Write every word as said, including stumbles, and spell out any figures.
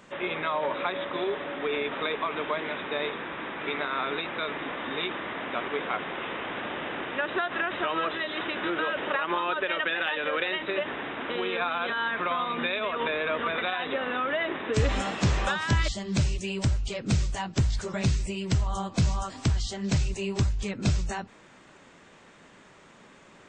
In our high school, we play on the Wednesday in a little league that we have. Nosotros somos del Instituto Ramón Otero Pedrallo de Ourense. We are from the Otero Pedrallo de Ourense. Fashion baby, work it, move that bitch crazy. Walk, walk, fashion baby, work it, move that.